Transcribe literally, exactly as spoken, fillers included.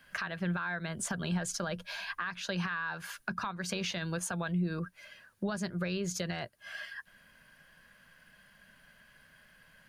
kind of environment suddenly has to like actually have a conversation with someone who wasn't raised in it.